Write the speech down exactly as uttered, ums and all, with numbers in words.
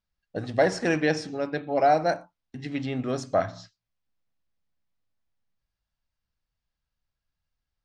A gente vai escrever a segunda temporada e dividir em duas partes.